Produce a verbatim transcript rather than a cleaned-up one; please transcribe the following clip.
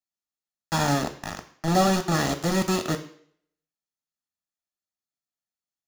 uh, knowing my identity and